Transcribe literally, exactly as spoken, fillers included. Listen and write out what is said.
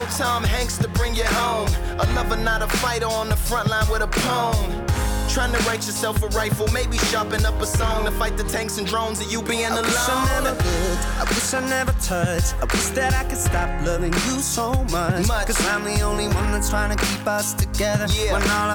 Tom Hanks to bring you home. A lover, not a fighter, on the front line with a poem. Trying to write yourself a rifle, maybe sharpen up a song to fight the tanks and drones of you being alone. I wish I never could, I wish I never touched. I wish that I could stop loving you so much, much. Cause I'm the only one that's trying to keep us together. Yeah. When all